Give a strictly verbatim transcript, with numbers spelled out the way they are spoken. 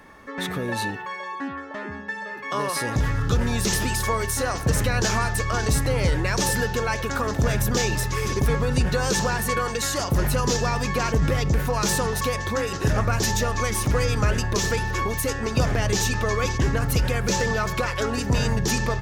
It's crazy. Listen. Uh, good music speaks for itself. It's kinda hard to understand. Now it's looking like a complex maze. If it really does, why is it on the shelf? And tell me why we gotta beg before our songs get played. I'm about to jump, let's spray. My leap of faith will take me up at a cheaper rate. Now take everything I've got and leave me in the deeper